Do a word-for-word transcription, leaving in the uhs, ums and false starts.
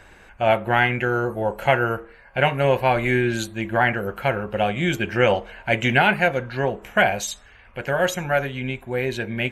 uh, grinder or cutter. I don't know if I'll use the grinder or cutter, but I'll use the drill. I do not have a drill press, but there are some rather unique ways of making